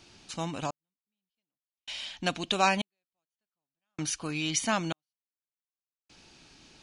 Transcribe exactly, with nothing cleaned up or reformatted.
svom rodnom Minhenu. Na putovanje Brahms, koji je i sam